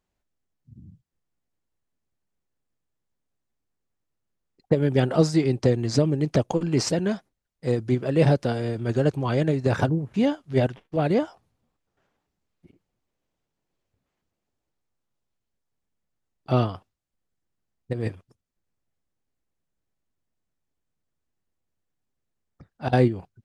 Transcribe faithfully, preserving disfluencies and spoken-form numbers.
تمام، يعني قصدي انت النظام ان انت كل سنة آه، بيبقى ليها ت- مجالات معينة يدخلوهم فيها بيعرضوا عليها. اه. تمام. ايوه.